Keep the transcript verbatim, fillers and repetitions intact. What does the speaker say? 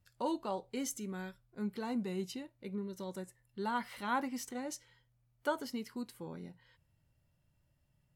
Ook al is die maar een klein beetje, ik noem het altijd laaggradige stress, dat is niet goed voor je.